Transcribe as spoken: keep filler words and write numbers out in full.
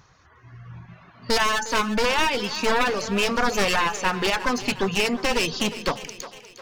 La Asamblea eligió a los miembros de la Asamblea Constituyente de Egipto.